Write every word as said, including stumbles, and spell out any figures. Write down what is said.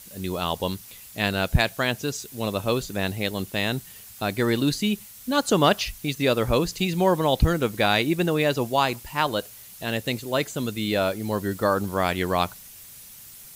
a new album. And uh, Pat Francis, one of the hosts, Van Halen fan. Uh, Gary Lucy, not so much. He's the other host. He's more of an alternative guy, even though he has a wide palette, and I think like some of the uh, more of your garden variety of rock.